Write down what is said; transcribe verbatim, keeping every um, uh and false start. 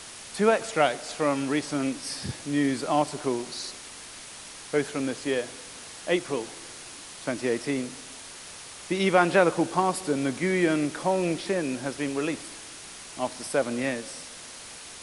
Two extracts from recent news articles, both from this year. April twenty eighteen. The evangelical pastor Nguyen Kong Chin has been released after seven years.